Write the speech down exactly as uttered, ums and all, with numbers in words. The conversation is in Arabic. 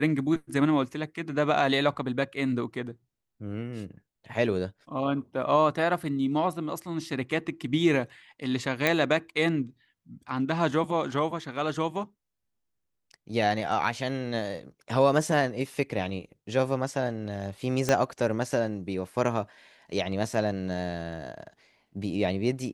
سبرينج بوت زي ما انا ما قلت لك كده، ده بقى ليه علاقه بالباك اند وكده. امم حلو ده. اه انت اه تعرف ان معظم اصلا الشركات الكبيره اللي شغاله باك اند عندها جافا جافا شغاله جافا. يعني آه، عشان آه، هو مثلا ايه الفكرة؟ يعني جافا مثلا آه، في ميزة اكتر مثلا بيوفرها، يعني مثلا آه، بي يعني بيدي